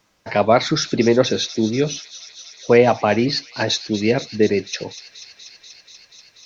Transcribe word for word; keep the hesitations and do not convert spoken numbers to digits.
acabar sus primeros estudios, fue a París a estudiar Derecho.